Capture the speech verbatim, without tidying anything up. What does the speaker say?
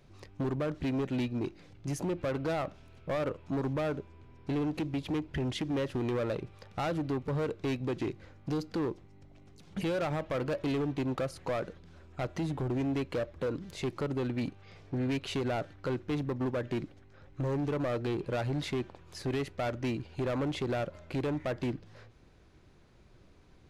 Murbad premiere league में, जिसमें पड़गा और मुरबाड इलेवन के बीच में एक फ्रेंडशिप मैच होने वाला है आज दोपहर एक बजे। दोस्तों यह रहा पड़गा इलेवन टीम का स्क्वाड। आतिश घोडविंदे कैप्टन, शेखर दलवी, विवेक शेलार, कल्पेश बबलू पाटील, महेंद्र मागे, राहिल शेख, सुरेश पारदी, हिरामन शेलार, किरण पाटील,